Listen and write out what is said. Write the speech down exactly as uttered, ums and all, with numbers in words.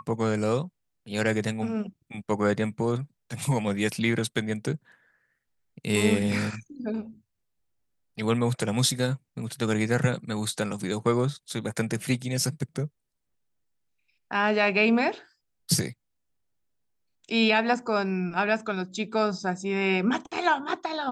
un poco de lado. Y ahora que tengo un, Mm, un poco de tiempo, tengo como diez libros pendientes. uy. Eh, Igual me gusta la música, me gusta tocar guitarra, me gustan los videojuegos. Soy bastante friki en ese aspecto. Ah, ya, gamer. Sí. Y hablas con, hablas con los chicos así de, mátalo, mátalo.